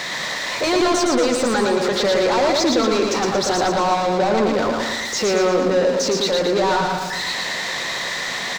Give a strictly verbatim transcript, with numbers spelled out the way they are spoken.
And also raise some money for charity. I actually donate ten percent of all revenue to the to charity, yeah.